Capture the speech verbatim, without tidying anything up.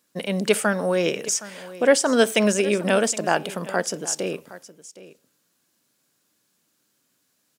in different ways. different ways. What are some of the things that you've noticed about different parts of the state?